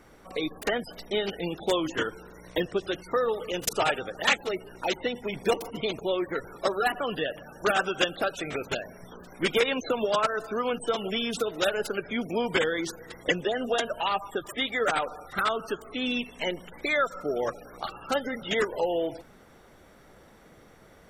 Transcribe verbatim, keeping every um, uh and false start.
a fenced-in enclosure and put the turtle inside of it. Actually, I think we built the enclosure around it rather than touching the thing. We gave him some water, threw in some leaves of lettuce and a few blueberries, and then went off to figure out how to feed and care for a hundred-year-old